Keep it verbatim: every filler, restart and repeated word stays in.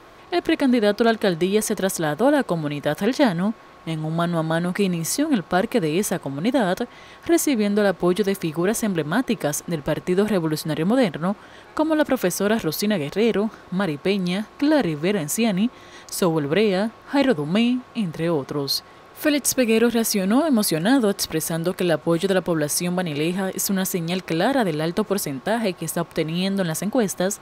El precandidato a la alcaldía se trasladó a la comunidad del Llano en un mano a mano que inició en el parque de esa comunidad, recibiendo el apoyo de figuras emblemáticas del Partido Revolucionario Moderno, como la profesora Rosina Guerrero, Mari Peña, Claribel Anciani, Saúl Brea, Jairo Dumé, entre otros. Félix Peguero reaccionó emocionado, expresando que el apoyo de la población banileja es una señal clara del alto porcentaje que está obteniendo en las encuestas